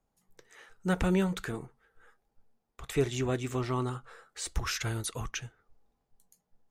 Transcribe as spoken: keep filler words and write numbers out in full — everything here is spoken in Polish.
Na pamiątkę, potwierdziła dziwożona, spuszczając oczy.